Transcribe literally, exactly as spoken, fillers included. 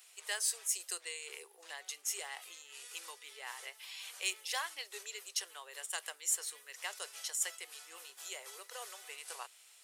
sul sito di un'agenzia immobiliare, e già nel duemiladiciannove era stata messa sul mercato a diciassette milioni di euro, però non viene trovata.